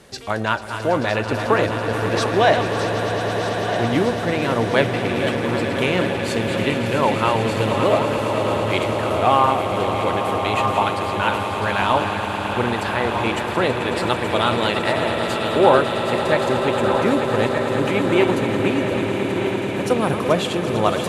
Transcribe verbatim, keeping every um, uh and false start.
are not formatted to print or for display. When you were printing out a web page, it was a gamble since you didn't know how it was going to look. The page would cut off, the important information boxes not print out. Would an entire page print and it's nothing but online ads? Or if text and picture do print, would you even be able to read them? That's a lot of questions and a lot of